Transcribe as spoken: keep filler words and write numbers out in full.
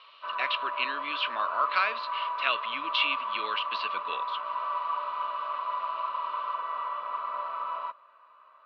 expert interviews from our archives to help you achieve your specific goals.